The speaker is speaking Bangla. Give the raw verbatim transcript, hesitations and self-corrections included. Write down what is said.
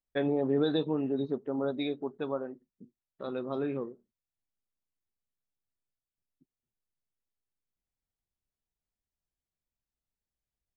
এটা নিয়ে ভেবে দেখুন, যদি সেপ্টেম্বরের দিকে করতে পারেন তাহলে ভালোই হবে।